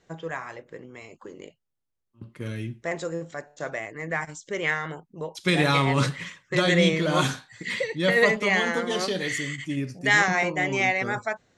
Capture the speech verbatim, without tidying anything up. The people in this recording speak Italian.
naturale per me, quindi Ok. penso che faccia bene. Dai, speriamo. Boh, Speriamo. Daniele, Dai Nicla, vedremo. mi ha fatto molto Vediamo. piacere sentirti, Dai, molto Daniele, mi ha molto. fatto